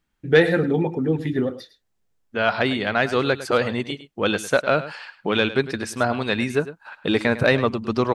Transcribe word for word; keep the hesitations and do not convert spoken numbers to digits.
الباهر اللي هم كلهم فيه دلوقتي. ده حقيقي. انا عايز اقول لك، سواء هنيدي ولا السقا ولا البنت اللي اسمها مناليزا اللي كانت قايمه ضد بدور